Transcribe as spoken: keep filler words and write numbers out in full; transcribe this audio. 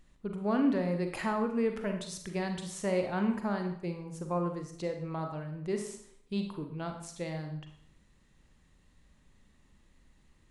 But one day the cowardly apprentice began to say unkind things of Oliver's dead mother, and this he could not stand.